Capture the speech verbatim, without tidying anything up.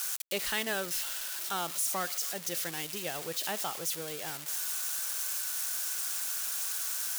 it kind of um, sparked a different idea, which I thought was really um,